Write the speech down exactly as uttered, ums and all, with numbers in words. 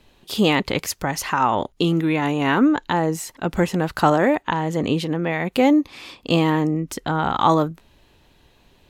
can't express how angry I am as a person of color, as an Asian American, and uh, all of